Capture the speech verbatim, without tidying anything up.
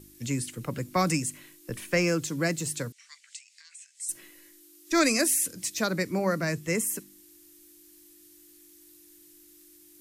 produced for public bodies that fail to register property assets. Joining us to chat a bit more about this,